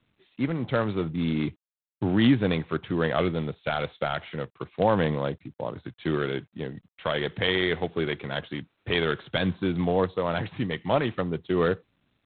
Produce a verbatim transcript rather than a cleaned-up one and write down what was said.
even in terms of the reasoning for touring, other than the satisfaction of performing, like people obviously tour to, you know, try to get paid. Hopefully they can actually pay their expenses more so and actually make money from the tour.